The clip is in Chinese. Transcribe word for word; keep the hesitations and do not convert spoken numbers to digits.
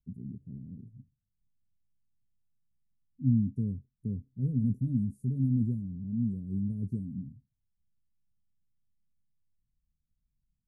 我就一块拉了一趟。嗯，对对，而且我那朋友十多年没见了，咱们也应该见一面。